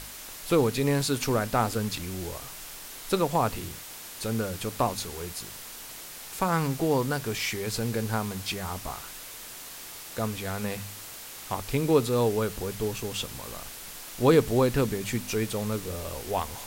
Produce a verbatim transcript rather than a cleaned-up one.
所以我今天是出来大声疾呼啊，这个话题真的就到此为止，放过那个学生跟他们家吧。干不起呢？好，听过之后我也不会多说什么了，我也不会特别去追踪那个网